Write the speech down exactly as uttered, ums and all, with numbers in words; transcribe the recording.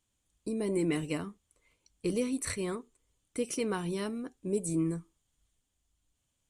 Imane Merga, et l'Érythréen Teklemariam Medhin.